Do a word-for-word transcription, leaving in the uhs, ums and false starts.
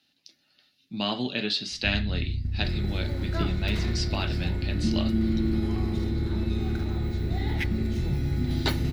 Marvel editor Stan Lee had him work with the Amazing Spider-Man penciler.